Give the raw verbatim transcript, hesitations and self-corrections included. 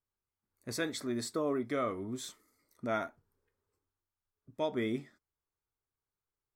essentially the story goes that Bobby